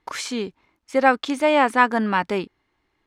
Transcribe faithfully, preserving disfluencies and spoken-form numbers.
खुसि, जेरावखि जाया जागोन मादै।